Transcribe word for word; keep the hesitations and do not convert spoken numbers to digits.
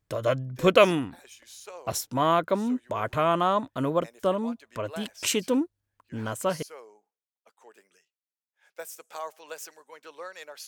तदद्भुतम्! अस्माकं पाठानाम् अनुवर्तनं प्रतीक्षितुं न सहे।